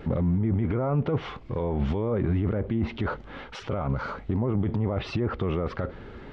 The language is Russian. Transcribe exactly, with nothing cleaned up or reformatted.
мигрантов в европейских странах. И, может быть, не во всех тоже, как